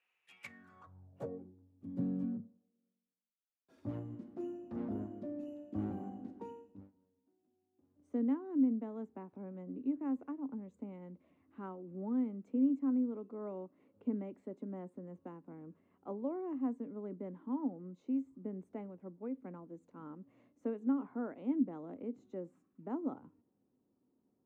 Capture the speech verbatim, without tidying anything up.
So now I'm in Bella's bathroom, and you guys, I don't understand how one teeny tiny little girl can make such a mess in this bathroom. Allura hasn't really been home. She's been staying with her boyfriend all this time. So it's not her and Bella, it's just Bella.